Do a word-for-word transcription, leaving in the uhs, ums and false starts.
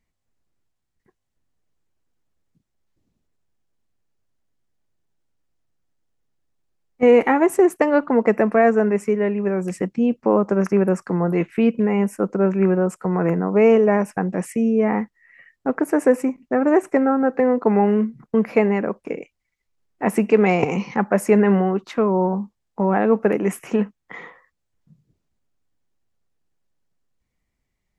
Eh, a veces tengo como que temporadas donde sí leo libros de ese tipo, otros libros como de fitness, otros libros como de novelas, fantasía o cosas así. La verdad es que no, no tengo como un, un género que así que me apasione mucho o, o algo por el estilo.